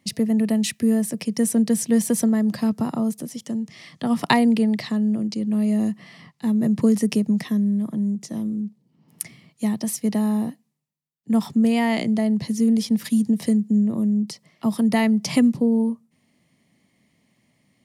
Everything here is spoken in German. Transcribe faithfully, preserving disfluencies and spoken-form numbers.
Beispiel, wenn du dann spürst, okay, das und das löst es in meinem Körper aus, dass ich dann darauf eingehen kann und dir neue ähm, Impulse geben kann und ähm, ja, dass wir da noch mehr in deinen persönlichen Frieden finden und auch in deinem Tempo